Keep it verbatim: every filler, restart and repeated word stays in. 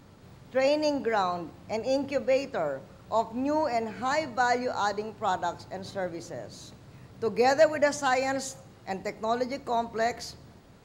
training ground, and incubator of new and high value-adding products and services. Together with the science and technology complex,